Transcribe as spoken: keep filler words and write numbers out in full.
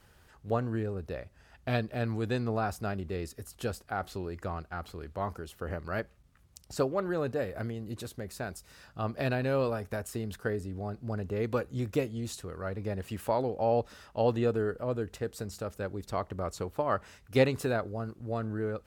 One reel a day. And and within the last ninety days, it's just absolutely gone absolutely bonkers for him, right? So one reel a day, I mean, it just makes sense. Um, and I know like that seems crazy, one one a day, but you get used to it, right? Again, if you follow all all the other other tips and stuff that we've talked about so far, getting to that one one reel